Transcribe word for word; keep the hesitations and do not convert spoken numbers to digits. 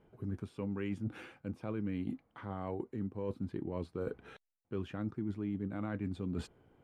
with me for some reason and telling me how important it was that Bill Shankly was leaving, and I didn't understand